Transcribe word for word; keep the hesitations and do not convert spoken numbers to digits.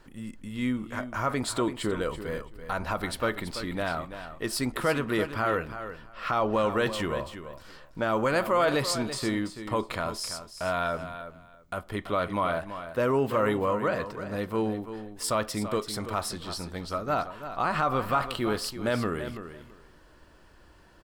You, you ha- having stalked you a little bit and having spoken to you now, it's incredibly apparent how well read you are. Now, whenever I listen to podcasts um, of people I admire, they're all very well read, and they've all citing books and passages and things like that. I have a vacuous memory.